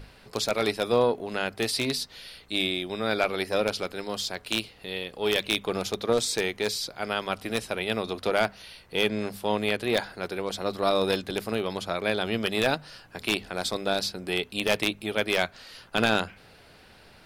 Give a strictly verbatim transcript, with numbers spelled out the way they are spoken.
pues ha realizado una tesis, y una de las realizadoras la tenemos aquí, eh, hoy aquí con nosotros, eh, que es Ana Martínez Arellano, doctora en foniatría. La tenemos al otro lado del teléfono y vamos a darle la bienvenida aquí a las ondas de Irati y Ratia. Ana.